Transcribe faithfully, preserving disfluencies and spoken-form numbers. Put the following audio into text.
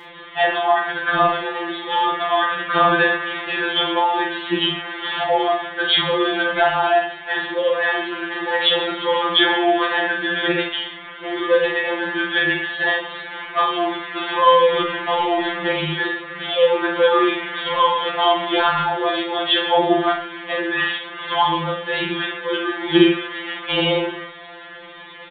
and this song of the human will be in